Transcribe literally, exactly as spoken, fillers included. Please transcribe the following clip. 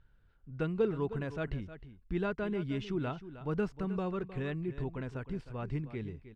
दंगल रोखण्यासाठी पिलाताने येशूला वधस्तंभावर खिळ्यांनी ठोकण्यासाठी स्वाधीन केले.